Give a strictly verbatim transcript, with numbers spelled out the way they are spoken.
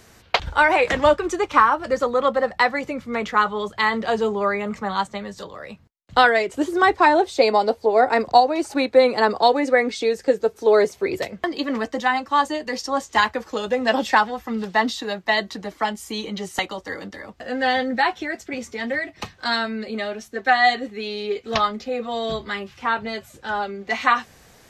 Alright, and welcome to the cab. There's a little bit of everything from my travels and a DeLorean because my last name is Delory. Alright, so this is my pile of shame on the floor. I'm always sweeping and I'm always wearing shoes because the floor is freezing. And even with the giant closet, there's still a stack of clothing that'll travel from the bench to the bed to the front seat and just cycle through and through. And then back here, it's pretty standard. Um, you know, just the bed, the long table, my cabinets, um, the half